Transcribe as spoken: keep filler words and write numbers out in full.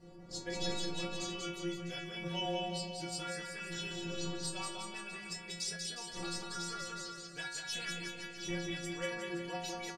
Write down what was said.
Spacious one, two, three bedroom homes, designer finishes, style amenities, exceptional customer service. That's Champion. Champion's brand new luxury